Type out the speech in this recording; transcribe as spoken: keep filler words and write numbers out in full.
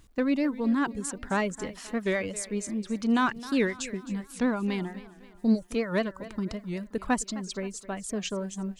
The reader will not be surprised if, for various reasons, we do not here treat in a thorough manner, from the theoretical point of view, the questions raised by socialism.